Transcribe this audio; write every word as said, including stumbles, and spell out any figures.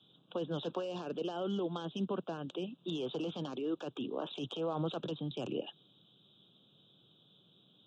pues no se puede dejar de lado lo más importante y es el escenario educativo, así que vamos a presencialidad.